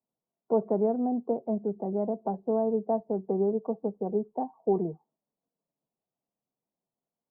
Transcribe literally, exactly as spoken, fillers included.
Posteriormente, en sus talleres pasó a editarse el periódico socialista "Julio".